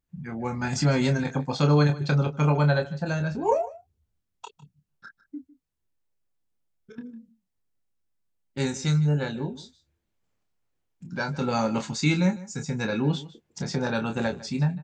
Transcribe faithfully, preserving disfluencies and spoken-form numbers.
Yo, weón, más encima viviendo en el campo solo, weón, escuchando a los perros, weón, a la chucha la de la... Enciende la luz, levanto lo- los fusibles, se enciende la luz, se enciende la luz de la cocina,